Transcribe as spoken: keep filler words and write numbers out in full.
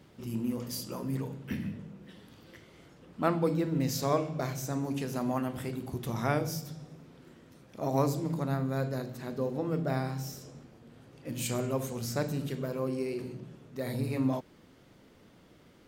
دینی و اسلامی رو. من با یه مثال بحثمو که زمانم خیلی کوتاه هست آغاز میکنم و در تداوم بحث انشاءالله فرصتی که برای دهه ما